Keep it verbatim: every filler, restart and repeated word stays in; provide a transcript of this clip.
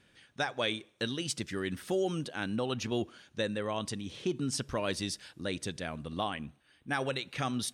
That way, at least if you're informed and knowledgeable, then there aren't any hidden surprises later down the line. Now, when it comes